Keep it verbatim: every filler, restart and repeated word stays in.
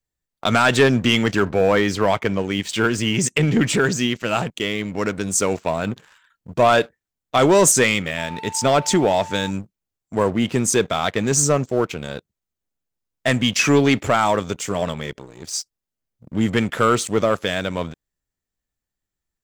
Imagine being with your boys, rocking the Leafs jerseys in New Jersey for that game. Would have been so fun. But I will say, man, it's not too often where we can sit back, and this is unfortunate, and be truly proud of the Toronto Maple Leafs. We've been cursed with our fandom of